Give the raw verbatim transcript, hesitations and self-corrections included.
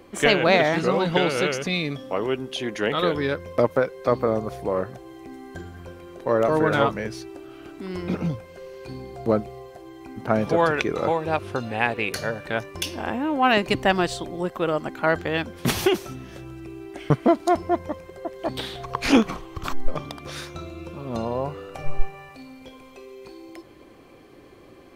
Say Good. where? She's only hole sixteen. Why wouldn't you drink Not it? Not over yet. Dump it, dump it on the floor. Pour it out pour for your homies. Mm. One pint pour of tequila. It, pour it out for Maddie, Erica. I don't want to get that much liquid on the carpet. Oh.